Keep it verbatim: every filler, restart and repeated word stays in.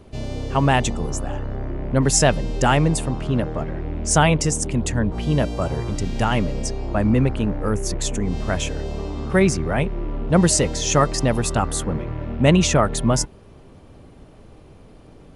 How magical is that? Number seven, diamonds from peanut butter. Scientists can turn peanut butter into diamonds by mimicking Earth's extreme pressure. Crazy, right? Number six, sharks never stop swimming. Many sharks must